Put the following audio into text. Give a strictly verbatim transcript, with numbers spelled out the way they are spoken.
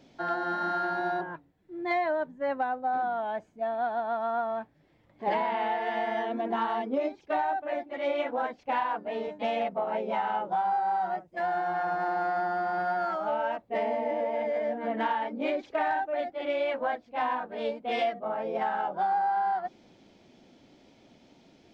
Не обзивалася. Темна нічка, Петрівочка, вийти боялася. Темна нічка, Петрівочка, вийти боялася.